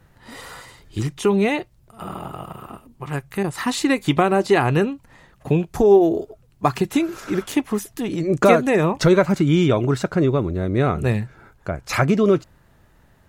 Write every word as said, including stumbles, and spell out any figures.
일종의 어, 뭐랄까요, 사실에 기반하지 않은 공포 마케팅 이렇게 볼 수도 있겠네요. 그러니까 저희가 사실 이 연구를 시작한 이유가 뭐냐면, 네. 그러니까 자기 돈을